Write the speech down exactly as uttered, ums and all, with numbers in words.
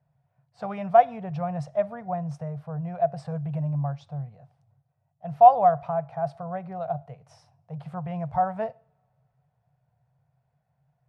So we invite you to join us every Wednesday for a new episode beginning on March thirtieth. And follow our podcast for regular updates. Thank you for being a part of it.